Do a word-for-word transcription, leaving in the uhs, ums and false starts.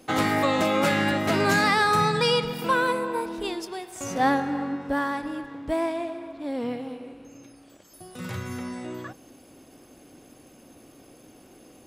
I only to find that he's with somebody better.